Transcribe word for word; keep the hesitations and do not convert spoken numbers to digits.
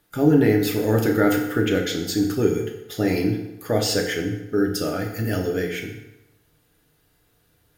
Common names for orthographic projections include plane, cross-section, bird's eye, and elevation.